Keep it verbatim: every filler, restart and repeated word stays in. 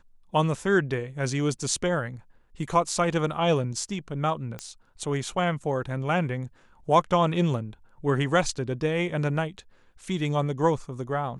On the third day, as he was despairing, he caught sight of an island steep and mountainous, so he swam for it and landing, walked on inland, where he rested a day and a night, feeding on the growth of the ground.